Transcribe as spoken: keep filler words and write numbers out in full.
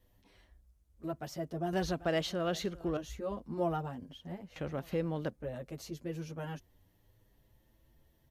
La pesseta va desaparèixer de la circulació molt abans. Això es va fer molt de... Aquests sis mesos van...